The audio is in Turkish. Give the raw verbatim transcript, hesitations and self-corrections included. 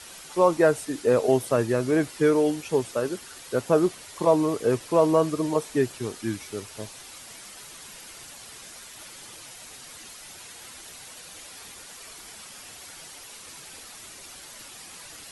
kural gelsi e, olsaydı, yani böyle bir teori olmuş olsaydı, ya tabii kural, e, kurallandırılması gerekiyor diye düşünüyorum.